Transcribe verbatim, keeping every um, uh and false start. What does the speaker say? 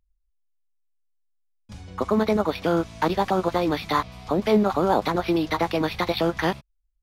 ここまでのご視聴、ありがとうございました。本編の方はお楽しみいただけましたでしょうか？